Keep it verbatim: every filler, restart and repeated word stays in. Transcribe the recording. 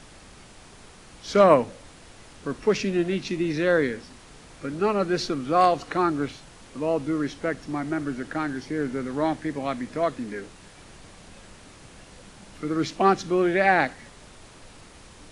So, we're pushing in each of these areas. But none of this absolves Congress, with all due respect to my members of Congress here, they're the wrong people I'll be talking to, for the responsibility to act.